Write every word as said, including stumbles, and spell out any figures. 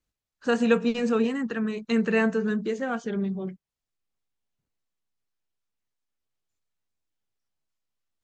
O sea, si lo pienso bien, entre, me- entre antes lo empiece va a ser mejor.